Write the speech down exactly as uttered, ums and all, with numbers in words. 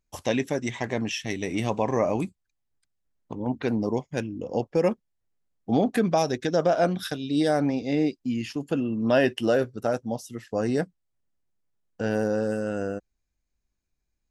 مختلفة، دي حاجة مش هيلاقيها بره قوي. فممكن نروح الأوبرا، وممكن بعد كده بقى نخليه يعني إيه يشوف النايت لايف بتاعت مصر شوية. آه